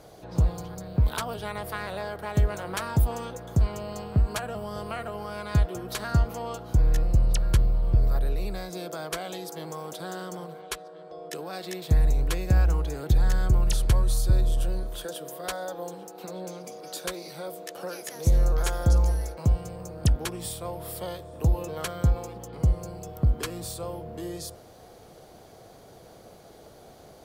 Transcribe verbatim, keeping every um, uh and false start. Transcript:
I was trying to find love, probably run a mile for it. Mm, murder one, murder one, I do time for it. Mm, got the lean as if I barely spend more time on it. The watch is shining blink, I don't tell time on it. Smoke, sex, drink, catch a vibe on it. Mm, take half a perk, then ride on it. Mm, booty so fat, do a line on it. Mm, big so big.